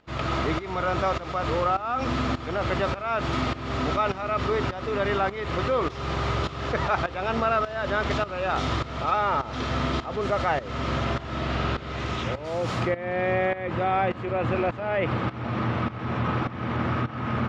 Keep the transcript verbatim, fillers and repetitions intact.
Pergi merantau tempat orang kena kerja keras, bukan harap duit jatuh dari langit, betul? Jangan marah saya, jangan kesal saya. Ah, abun kakai. Oke guys, sudah selesai.